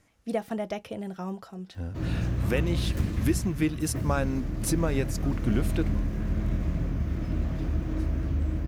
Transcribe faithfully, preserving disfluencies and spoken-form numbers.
wieder von der Decke in den Raum kommt. Ja. Wenn ich wissen will, ist mein Zimmer jetzt gut gelüftet?